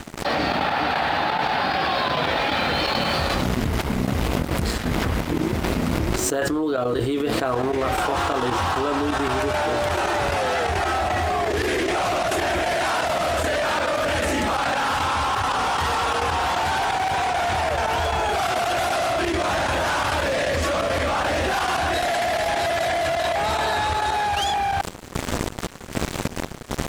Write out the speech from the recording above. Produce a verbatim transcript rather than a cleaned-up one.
Sétimo lugar, River K um lá Fortaleza. Lanús de River Plate.